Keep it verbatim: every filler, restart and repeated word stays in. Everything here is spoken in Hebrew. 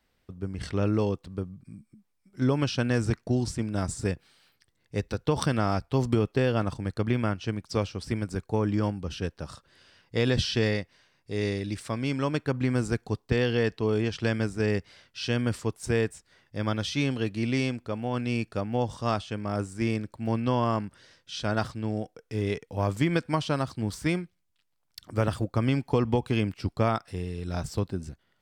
במכללות, ב... לא משנה איזה קורסים נעשה. את התוכן הטוב ביותר אנחנו מקבלים מאנשי מקצוע שעושים את זה כל יום בשטח. אלה שלפעמים לא מקבלים איזה כותרת או יש להם איזה שם מפוצץ, הם אנשים רגילים כמוני, כמוך, שמאזין, כמו נועם, שאנחנו אה, אוהבים את מה שאנחנו עושים, ואנחנו קמים כל בוקר עם תשוקה אה, לעשות את זה.